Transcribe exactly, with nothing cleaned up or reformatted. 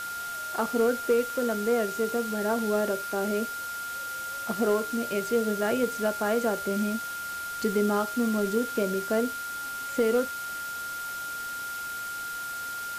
अखरोट पेट को लंबे अरसे तक भरा हुआ रखता है। अखरोट में ऐसे ग़िज़ाई अज्जा पाए जाते हैं जो दिमाग में मौजूद केमिकल सेरो